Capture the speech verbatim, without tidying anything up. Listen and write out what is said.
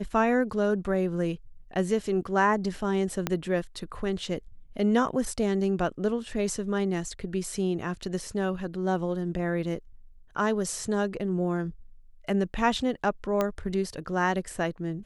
The fire glowed bravely, as if in glad defiance of the drift to quench it, and notwithstanding but little trace of my nest could be seen after the snow had leveled and buried it, I was snug and warm, and the passionate uproar produced a glad excitement.